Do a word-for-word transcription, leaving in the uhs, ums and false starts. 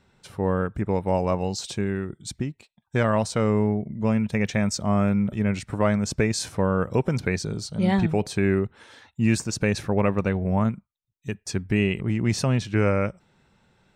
for people of all levels to speak. They are also willing to take a chance on, you know, just providing the space for open spaces and yeah. people to use the space for whatever they want it to be. We we still need to do a